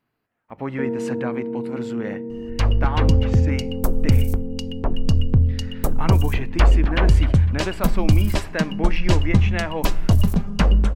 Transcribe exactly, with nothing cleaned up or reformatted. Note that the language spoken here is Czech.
A podívejte se, David potvrzuje, tam jsi ty. Ano, Bože, ty jsi v nebesích. Nebesa jsou místem Božího věčného